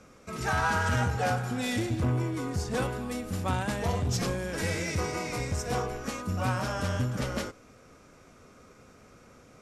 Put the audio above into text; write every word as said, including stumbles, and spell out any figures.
Tender, please help me find Won't you her. Please help me find her.